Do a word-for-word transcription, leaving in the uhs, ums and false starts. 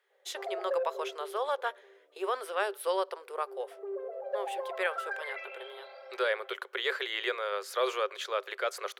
Шик немного похож на золото, его называют золотом дураков. Ну, в общем, теперь вам все понятно про меня. Да, и мы только приехали, и Елена сразу же начала отвлекаться на что-то